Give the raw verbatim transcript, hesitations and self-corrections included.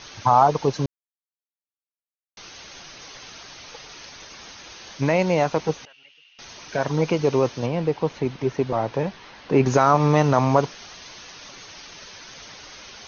Hard कुछ नहीं। नहीं नहीं, ऐसा कुछ करने की जरूरत नहीं है। देखो सीधी सी बात है, तो एग्जाम में नंबर